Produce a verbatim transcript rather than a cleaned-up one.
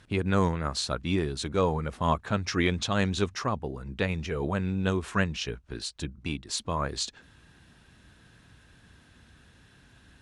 He had known Assad years ago in a far country in times of trouble and danger when no friendship is to be despised.